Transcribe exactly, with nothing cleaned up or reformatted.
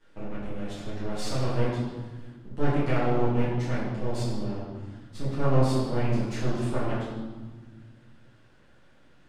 When he actually addressed some of it, break it down a little bit and try to pull some, uh, some kernels, some grains of truth from it.